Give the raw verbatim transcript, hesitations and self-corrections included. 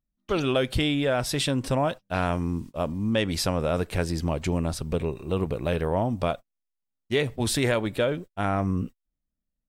Pretty low-key uh, session tonight. Um, uh, maybe some of the other Kazis might join us a bit, a little bit later on, but yeah, we'll see how we go. Um,